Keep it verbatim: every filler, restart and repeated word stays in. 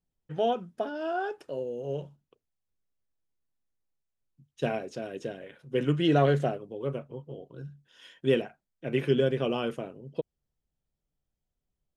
มอนป้าดโถใช่ใช่ใช่เป็นรุ่นพี่เล่าให้ฟังผมก็แบบโอ้โหเนี่ยแหละอันนี้คือเรื่องที่เขาเล่าให้ฟัง